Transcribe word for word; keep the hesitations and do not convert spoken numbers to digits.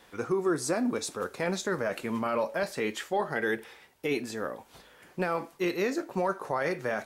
The Hoover ZenWhisper Canister Vacuum Model S H four hundred eighty. Now, it is a more quiet vacuum